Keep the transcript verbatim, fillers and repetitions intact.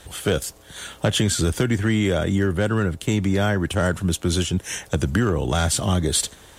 fifth. Hutchings is a thirty-three year veteran of K B I, retired from his position at the Bureau last August.